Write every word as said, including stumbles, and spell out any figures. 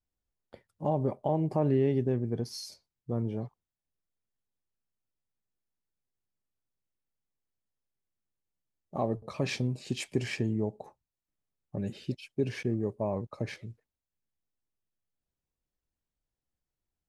Abi Antalya'ya gidebiliriz bence. Abi Kaş'ın hiçbir şeyi yok. Hani hiçbir şey yok abi Kaş'ın.